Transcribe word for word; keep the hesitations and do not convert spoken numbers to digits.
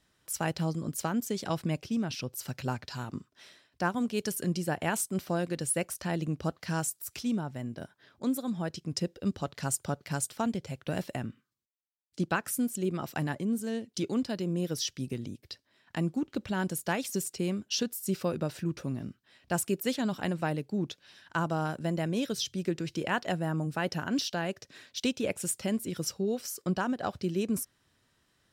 zwanzig zwanzig auf mehr Klimaschutz verklagt haben. Darum geht es in dieser ersten Folge des sechsteiligen Podcasts Klimawende, unserem heutigen Tipp im Podcast-Podcast von Detektor F M. Die Baxens leben auf einer Insel, die unter dem Meeresspiegel liegt. Ein gut geplantes Deichsystem schützt sie vor Überflutungen. Das geht sicher noch eine Weile gut, aber wenn der Meeresspiegel durch die Erderwärmung weiter ansteigt, steht die Existenz ihres Hofs und damit auch die Lebens